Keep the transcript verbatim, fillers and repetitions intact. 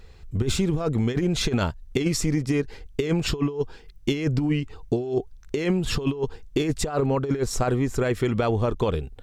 বেশিরভাগ মেরিন সেনা এই সিরিজের এম ষোল এ দুই ও এম ষোল এ চার মডেলের সার্ভিস রাইফেল ব্যবহার করেন